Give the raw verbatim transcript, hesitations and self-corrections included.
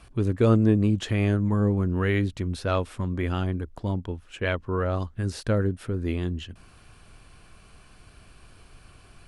With a gun in each hand, Merwin raised himself from behind a clump of chaparral and started for the engine.